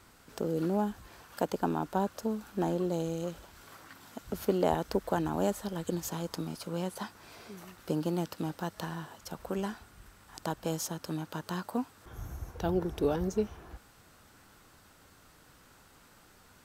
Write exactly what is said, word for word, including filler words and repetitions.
tuinua katika mapato na ile vile hatukuwa naweza, lakini sasa tumejiweza. Mm -hmm. Pengine tumepata chakula, hata pesa tumepatako tangu tuanze.